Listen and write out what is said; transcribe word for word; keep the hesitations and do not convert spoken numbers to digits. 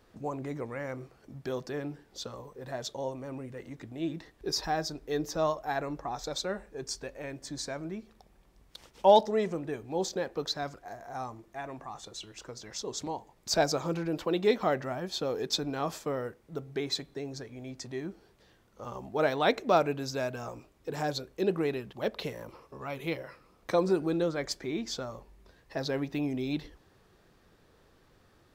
one gig of RAM built in, so it has all the memory that you could need. This has an Intel Atom processor. It's the N two seventy. All three of them do. Most netbooks have um, Atom processors because they're so small. This has a one hundred twenty gig hard drive, so it's enough for the basic things that you need to do. Um, what I like about it is that um, it has an integrated webcam right here. Comes with Windows X P, so has everything you need.